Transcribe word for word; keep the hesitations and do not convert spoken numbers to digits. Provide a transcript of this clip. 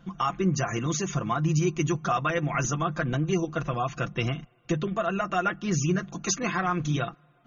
आप इन जाहिलों से फरमा दीजिए कि जो काबा मुअज़्ज़मा का नंगे होकर तवाफ करते हैं कि तुम पर अल्लाह ताला की जीनत को किसने हराम किया?